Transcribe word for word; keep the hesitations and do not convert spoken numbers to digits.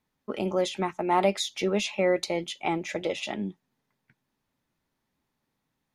English mathematics, Jewish heritage and tradition.